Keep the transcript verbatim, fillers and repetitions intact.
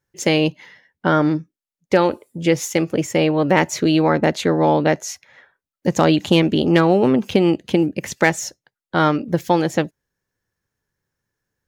say, um, don't just simply say, well, that's who you are. That's your role. That's, that's all you can be. No, a woman can, can express, um, the fullness of